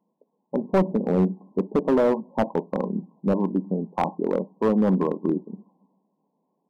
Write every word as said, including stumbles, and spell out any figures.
Unfortunately, the piccolo heckelphones never became popular for a number of reasons.